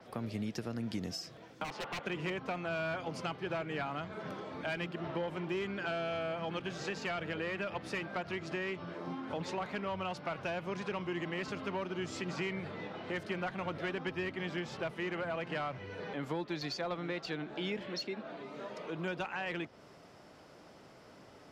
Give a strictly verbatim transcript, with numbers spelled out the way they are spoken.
kwam genieten van een Guinness. Als je Patrick heet, dan uh, ontsnap je daar niet aan. Hè? En ik heb bovendien uh, ondertussen zes jaar geleden op Saint Patrick's Day ontslag genomen als partijvoorzitter om burgemeester te worden. Dus sindsdien heeft die een dag nog een tweede betekenis, dus dat vieren we elk jaar. En voelt u zichzelf een beetje een Ier misschien? Nee, dat eigenlijk